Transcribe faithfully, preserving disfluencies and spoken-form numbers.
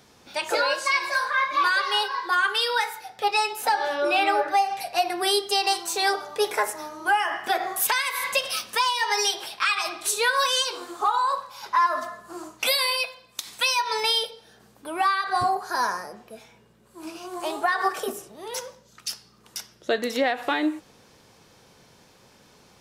decorations. So mommy, mommy was putting some little bit, and we did it too because we're a fantastic family and a joy and hope of good family. Grabo hug and Grabo kiss. So did you have fun?